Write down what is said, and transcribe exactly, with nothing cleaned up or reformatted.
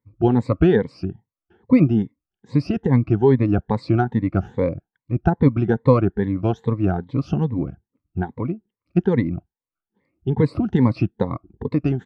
buono sapersi. Quindi, se siete anche voi degli appassionati di caffè, le tappe obbligatorie per il vostro viaggio sono due, Napoli e Torino. In quest'ultima città potete